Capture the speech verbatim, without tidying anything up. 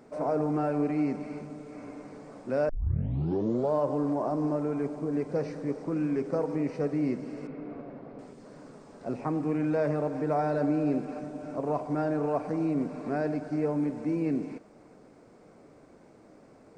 يفعل ما يريد، لا الله المؤمل لكشف كل كرب شديد. الحمد لله رب العالمين الرحمن الرحيم مالك يوم الدين.